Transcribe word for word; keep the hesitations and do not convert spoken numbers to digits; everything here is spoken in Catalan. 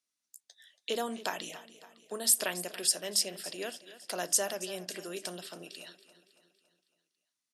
Era un pària, un estrany de procedència inferior que l'atzar havia introduït en la família.